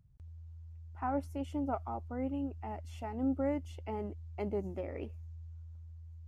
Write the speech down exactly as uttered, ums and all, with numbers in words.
Power stations are operating at Shannonbridge and Edinderry.